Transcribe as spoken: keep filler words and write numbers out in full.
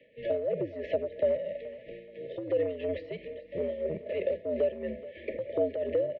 Сол сабақта қолдарымен жұмыс істейді. Аяқ қолдар мен қолдарды